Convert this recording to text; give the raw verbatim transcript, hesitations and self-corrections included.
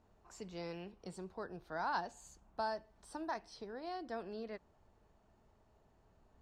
Oxygen is important for us, but some bacteria don't need it.